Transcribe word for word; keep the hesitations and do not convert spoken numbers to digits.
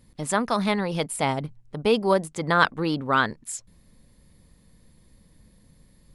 As Uncle Henry had said, the big woods did not breed runts.